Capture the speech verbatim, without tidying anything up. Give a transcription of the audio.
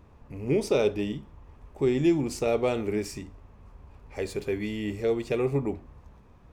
Musa dey koye lewru saban resi hayso tawi hewɓe caloto ɗum